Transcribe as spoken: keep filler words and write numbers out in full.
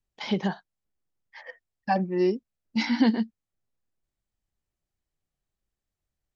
みたいな感じ。